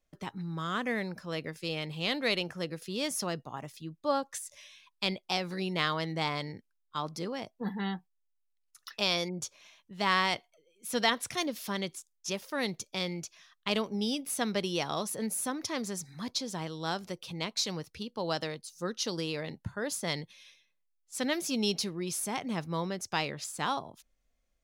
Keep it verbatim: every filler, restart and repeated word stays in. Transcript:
that modern calligraphy and handwriting calligraphy is. So I bought a few books, and every now and then I'll do it. Mm-hmm. And that, so that's kind of fun. It's different, and I don't need somebody else. And sometimes, as much as I love the connection with people, whether it's virtually or in person, sometimes you need to reset and have moments by yourself.